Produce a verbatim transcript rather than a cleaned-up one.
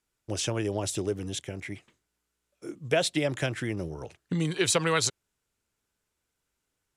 with somebody that wants to live in this country. Best damn country in the world. I mean, if somebody wants to